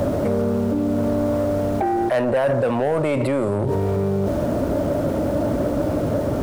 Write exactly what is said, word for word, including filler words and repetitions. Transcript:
and that the more they do,